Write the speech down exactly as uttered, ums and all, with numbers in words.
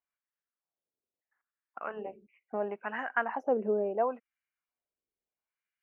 هاقول لِك، هاقول لِك على ح على حسب الهواية لو ال